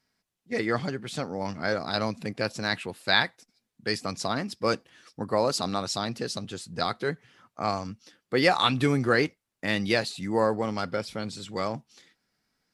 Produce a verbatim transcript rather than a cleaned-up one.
Yeah, you're one hundred percent wrong. I I don't think that's an actual fact based on science, but regardless, I'm not a scientist. I'm just a doctor. Um, but yeah, I'm doing great. And yes, you are one of my best friends as well.